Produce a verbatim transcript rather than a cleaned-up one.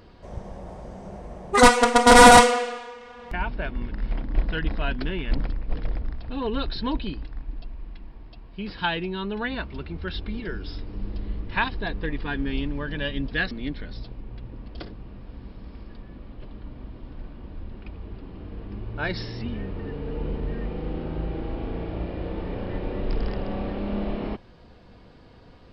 Half that thirty-five million. Oh, look, Smokey. He's hiding on the ramp looking for speeders. Half that thirty-five million we're going to invest in the interest. I see.